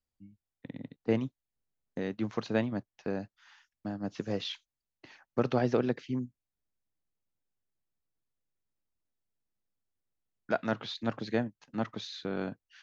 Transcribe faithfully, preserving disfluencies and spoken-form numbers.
آه، تاني. آه، اديهم فرصة تاني، ما ت- ما, ما تسيبهاش. برضو عايز اقول لك في. لا، ناركوس ناركوس جامد. ناركوس